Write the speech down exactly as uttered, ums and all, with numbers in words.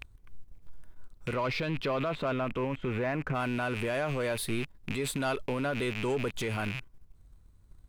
ਰੌਸ਼ਨ ਚੌਦਾਂ ਸਾਲਾਂ ਤੋਂ ਸੁਜ਼ੈਨ ਖਾਨ ਨਾਲ ਵਿਆਹਿਆ ਹੋਇਆ ਸੀ, ਜਿਸ ਨਾਲ ਉਨ੍ਹਾਂ ਦੇ ਦੋ ਬੱਚੇ ਹਨ।